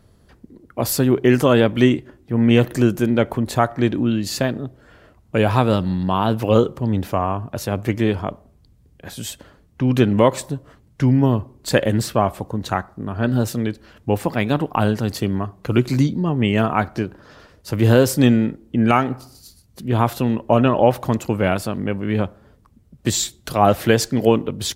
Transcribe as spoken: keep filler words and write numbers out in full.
Og så jo ældre jeg blev, jo mere gled den der kontakt lidt ud i sandet. Og jeg har været meget vred på min far. Altså jeg har virkelig, har, jeg synes, du er den voksne, du må tage ansvar for kontakten. Og han havde sådan lidt, hvorfor ringer du aldrig til mig? Kan du ikke lide mig mere? Agtigt. Så vi havde sådan en, en lang, vi har haft sådan nogle on and off kontroverser, med hvor vi har drejet flasken rundt og